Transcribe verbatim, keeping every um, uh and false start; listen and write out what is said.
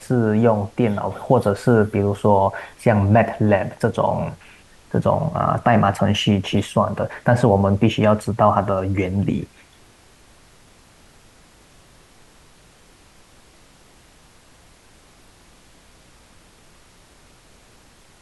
自用电脑，或者是比如说像 MATLAB 这种这种啊、呃、代码程序去算的，但是我们必须要知道它的原理。